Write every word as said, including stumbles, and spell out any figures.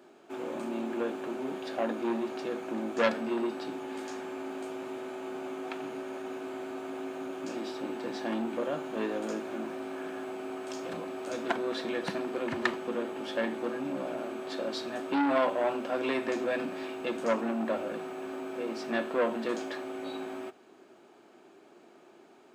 তো আমি এগুলো একটু ছাড় দিয়ে দিচ্ছি, একটু গ্যাপ দিয়ে দিচ্ছি। এটা সাইন করা হয়ে যাবে এখানে। এগুলো সিলেকশন করে গ্রুপ করে একটু সাইড করে নিই। আচ্ছা, স্ন্যাপিং অন থাকলেই দেখবেন এই প্রবলেমটা হয়। এই স্ন্যাপ টু অবজেক্ট